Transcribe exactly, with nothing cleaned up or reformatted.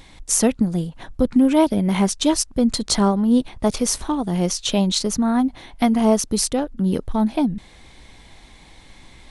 Certainly, but Noureddin has just been to tell me that his father has changed his mind and has bestowed me upon him.